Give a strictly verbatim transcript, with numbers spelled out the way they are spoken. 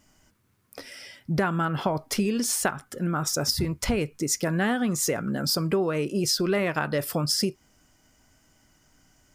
där man har tillsatt en massa syntetiska näringsämnen som då är isolerade från sitt